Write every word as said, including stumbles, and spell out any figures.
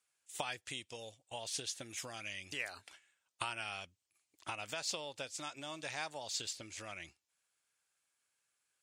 five people, all systems running. Yeah. On a on a vessel that's not known to have all systems running.